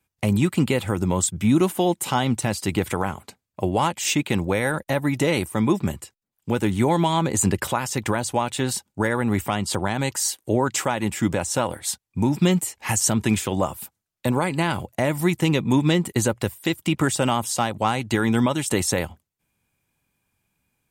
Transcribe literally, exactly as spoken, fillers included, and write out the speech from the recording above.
and you can get her the most beautiful time-tested gift around, a watch she can wear every day from Movement. Whether your mom is into classic dress watches, rare and refined ceramics, or tried-and-true bestsellers, Movement has something she'll love. And right now, everything at Movement is up to fifty percent off site-wide during their Mother's Day sale.